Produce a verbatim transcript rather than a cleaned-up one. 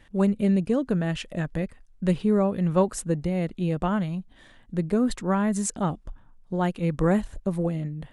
When in the Gilgamesh epic the hero invokes the dead Eabani, the ghost rises up like a breath of wind.